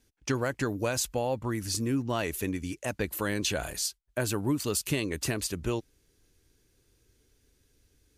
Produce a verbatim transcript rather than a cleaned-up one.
Director Wes Ball breathes new life into the epic franchise as a ruthless king attempts to build